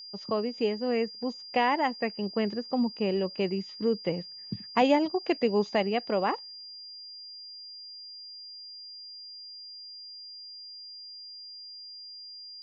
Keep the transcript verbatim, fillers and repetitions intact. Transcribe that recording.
los hobbies y eso es buscar hasta que encuentres como que lo que disfrutes. ¿Hay algo que te gustaría probar?